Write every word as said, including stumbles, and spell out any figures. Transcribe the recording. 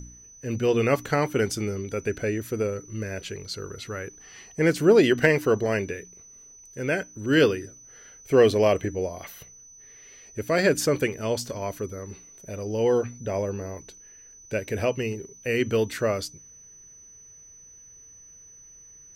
and build enough confidence in them that they pay you for the matching service, right? And it's really, you're paying for a blind date. And that really throws a lot of people off. If I had something else to offer them at a lower dollar amount that could help me, A, build trust,